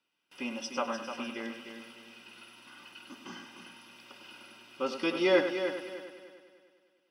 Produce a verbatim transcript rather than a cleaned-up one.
being a stubborn feeder. It was a good year.